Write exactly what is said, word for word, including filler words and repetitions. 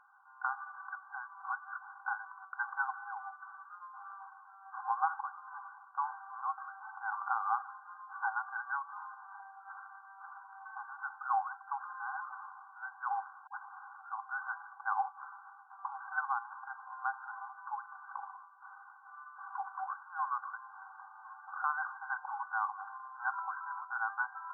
Traversez la cour d'arbres et approchez-vous de la masse